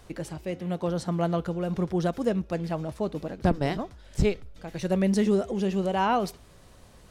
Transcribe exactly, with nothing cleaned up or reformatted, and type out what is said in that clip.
que s'ha fet una cosa semblant al que volem proposar, podem penjar una foto, per exemple. També, no? Sí. Clar, que això també ens ajuda, us ajudarà als